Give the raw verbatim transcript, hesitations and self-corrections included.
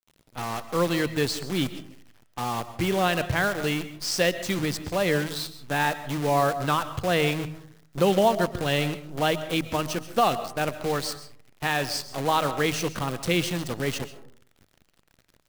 uh, earlier this week, uh, Beilein apparently said to his players that you are not playing, no longer playing like a bunch of thugs. That, of course, has a lot of racial connotations, a racial